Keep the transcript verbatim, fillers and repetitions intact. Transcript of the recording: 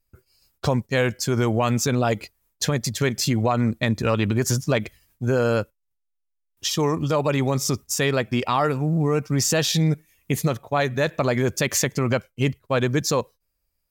compared to the ones in like twenty twenty-one and early, because it's like the, sure, nobody wants to say like the R word recession. It's not quite that, but like the tech sector got hit quite a bit. So